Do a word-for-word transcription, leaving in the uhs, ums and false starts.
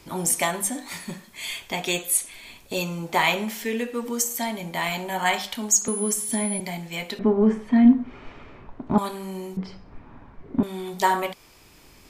ums Ganze. Da geht es in dein Füllebewusstsein, in dein Reichtumsbewusstsein, in dein Wertebewusstsein. Und mh, damit